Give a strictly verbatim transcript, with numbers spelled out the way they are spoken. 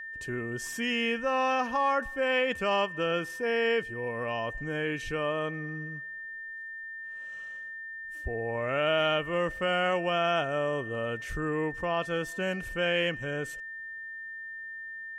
To see the hard fate of the Saviour of nation. Forever farewell, the true Protestant famous.